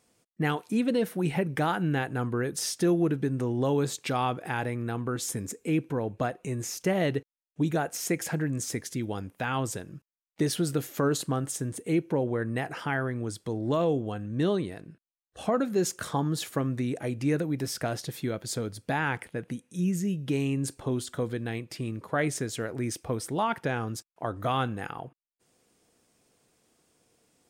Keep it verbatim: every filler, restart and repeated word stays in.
Now, even if we had gotten that number, it still would have been the lowest job adding number since April, but instead, we got six hundred sixty-one thousand. This was the first month since April where net hiring was below one million. Part of this comes from the idea that we discussed a few episodes back that the easy gains post-COVID nineteen crisis, or at least post-lockdowns, are gone now.